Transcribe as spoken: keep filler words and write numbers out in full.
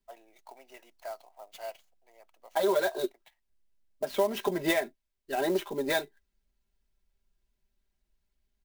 الكوميديا دي بتاعته، فمش عارف اللي هي بتبقى ايوه لا بس هو مش كوميديان. يعني ايه مش كوميديان؟